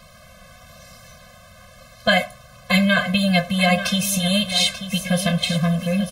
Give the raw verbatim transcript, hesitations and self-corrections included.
But I'm not being a B I T C H because I'm too hungry.